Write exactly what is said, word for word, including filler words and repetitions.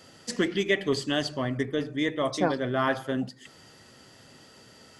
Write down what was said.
quickly get Husna's point, because we are talking sure. about the large films.